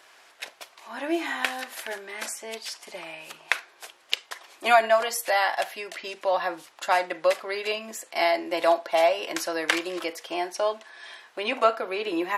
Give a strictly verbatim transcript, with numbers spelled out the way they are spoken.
What do we have for message today? You know, I noticed that a few people have tried to book readings and they don't pay, and so their reading gets canceled. When you book a reading, you have